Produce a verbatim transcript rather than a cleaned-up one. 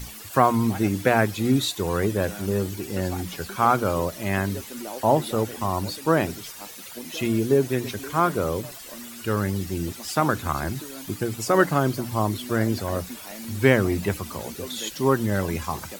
from the Bad Jew story that lived in Chicago and also Palm Springs. She lived in Chicago during the summertime because the summer times in Palm Springs are very difficult, extraordinarily hot.